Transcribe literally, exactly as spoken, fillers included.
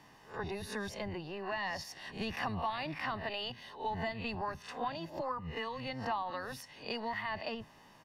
producers in the U S The combined company will then be worth twenty-four billion dollars. It will have a